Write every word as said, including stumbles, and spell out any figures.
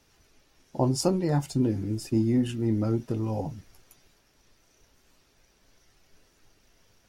On Sunday afternoons he usually mowed the lawn.